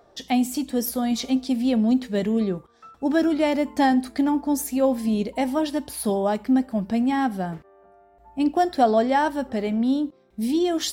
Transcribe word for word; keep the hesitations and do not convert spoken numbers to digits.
Em situações em que havia muito barulho, o barulho era tanto que não conseguia ouvir a voz da pessoa que me acompanhava. Enquanto ela olhava para mim, via os